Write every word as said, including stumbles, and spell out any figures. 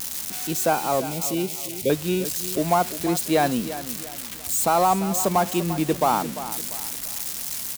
Isa Al-Masih bagi umat Kristiani. Salam semakin di depan.